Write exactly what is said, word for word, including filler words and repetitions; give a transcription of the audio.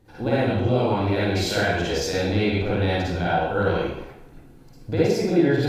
land a blow on the enemy strategist and maybe put an end to the battle early. Basically, you're just